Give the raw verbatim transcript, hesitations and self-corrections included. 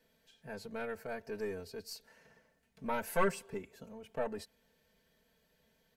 As a matter of fact, it is. It's my first piece. I was probably